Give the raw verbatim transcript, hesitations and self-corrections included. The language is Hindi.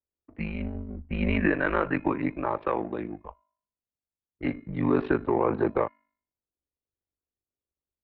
तीन तीन ही दिन है ना, देखो एक नासा होगा ही होगा, एक यूएसए तो हर जगह